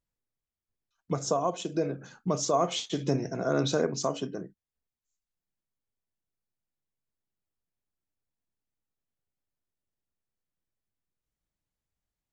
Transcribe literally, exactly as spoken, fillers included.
ما تصعبش الدنيا، ما تصعبش الدنيا، انا انا شايف ما تصعبش الدنيا.